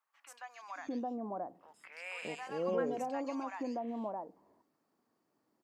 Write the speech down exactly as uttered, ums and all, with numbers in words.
que un daño moral. Un daño moral. Ok. Generan algo más que un daño moral.